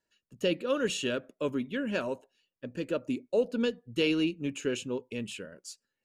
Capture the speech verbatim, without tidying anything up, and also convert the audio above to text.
to take ownership over your health and pick up the ultimate daily nutritional insurance.